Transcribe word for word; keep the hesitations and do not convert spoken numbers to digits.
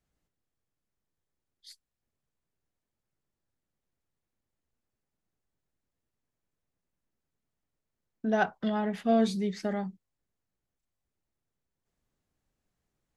لا، معرفهاش دي بصراحة.